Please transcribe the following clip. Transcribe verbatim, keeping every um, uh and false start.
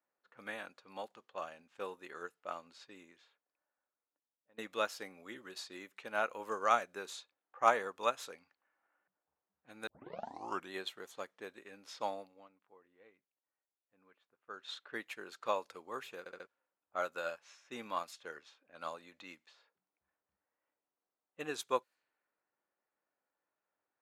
command to multiply and fill the earthbound seas. Any blessing we receive cannot override this prior blessing. And the authority is reflected in Psalm one forty-eight, in which the first creatures called to worship are the sea monsters and all you deeps. In his book,